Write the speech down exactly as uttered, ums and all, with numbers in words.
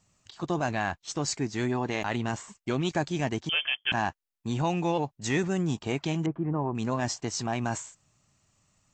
聞き言葉が等しく重要であります。読み書きができない日本語を十分に経験できるのを見逃してしまいます。